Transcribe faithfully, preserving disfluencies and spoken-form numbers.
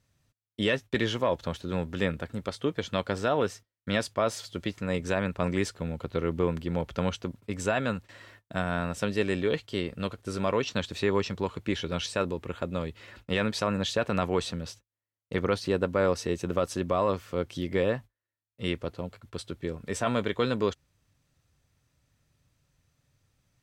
Я переживал, потому что думал, блин, так не поступишь, но оказалось, меня спас вступительный экзамен по английскому, который был в МГИМО, потому что экзамен э, на самом деле легкий, но как-то замороченный, что все его очень плохо пишут, он шестьдесят был проходной. И я написал не на шестьдесят, а на восемьдесят. И просто я добавил все эти двадцать баллов к ЕГЭ, и потом как поступил. И самое прикольное было,